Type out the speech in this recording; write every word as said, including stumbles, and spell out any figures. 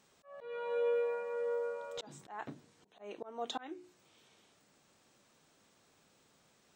Just that. Play it one more time.